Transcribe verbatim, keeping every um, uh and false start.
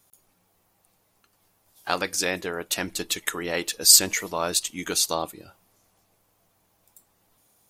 Alexander attempted to create a centralized Yugoslavia.